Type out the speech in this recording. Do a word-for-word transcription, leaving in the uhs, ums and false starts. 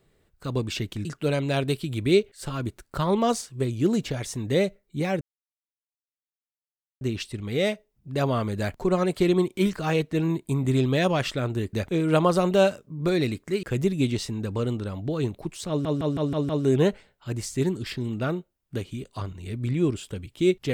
Kaba bir şekilde ilk dönemlerdeki gibi sabit kalmaz ve yıl içerisinde yer değiştirmeye devam eder. Kur'an-ı Kerim'in ilk ayetlerinin indirilmeye başlandığı Ramazan'da böylelikle Kadir gecesinde barındıran bu ayın kutsallığını hadislerin ışığından dahi anlayabiliyoruz tabii ki.